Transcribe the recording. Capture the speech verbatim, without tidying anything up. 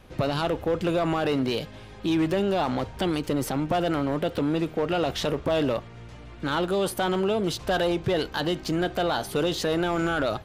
పదహారు కోట్లుగా మారింది. ఈ విధంగా మొత్తం ఇతని సంపాదన నూట తొమ్మిది కోట్ల లక్ష రూపాయలు. నాలుగవ స్థానంలో మిస్టర్ ఐపీఎల్ అదే చిన్నతల సురేష్ రైనా ఉన్నాడు.